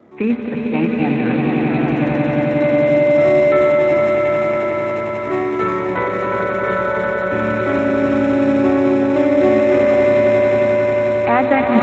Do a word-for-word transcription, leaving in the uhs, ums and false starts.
Feast of Saint Andrew. Advent